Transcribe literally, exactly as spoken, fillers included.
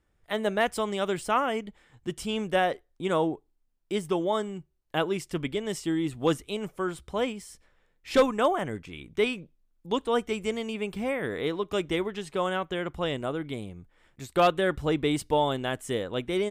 And the Mets on the other side, the team that, you know, is the one, at least to begin the series, was in first place, showed no energy. They looked like they didn't even care. It looked like they were just going out there to play another game. Just go out there, play baseball, and that's it. Like, they didn't